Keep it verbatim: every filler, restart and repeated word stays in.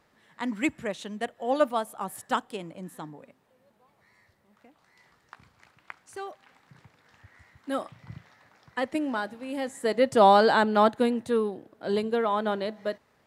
and repression that all of us are stuck in in some way. Okay. So, no, I think Madhavi has said it all. I'm not going to linger on on it, but